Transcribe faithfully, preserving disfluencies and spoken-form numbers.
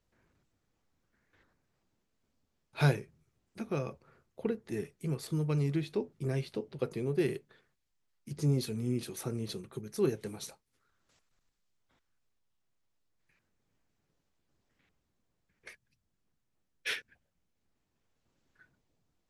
はい。だから、これって今その場にいる人、いない人とかっていうので、一人称、二人称、三人称の区別をやってました。